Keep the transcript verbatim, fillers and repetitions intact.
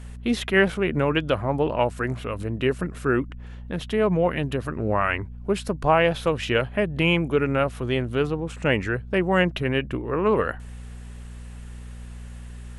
He scarcely noted the humble offerings of indifferent fruit, and still more indifferent wine, which the pious Sophia had deemed good enough for the invisible stranger they were intended to allure.